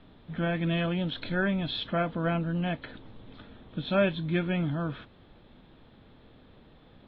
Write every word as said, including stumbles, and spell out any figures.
Dragon aliens carrying a strap around her neck. Besides giving her